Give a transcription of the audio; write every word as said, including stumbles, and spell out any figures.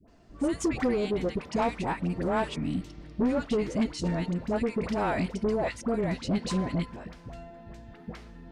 Since we created a guitar track in GarageMe, we will choose Instrument and plug a guitar into Duet's GarageMe instrument input.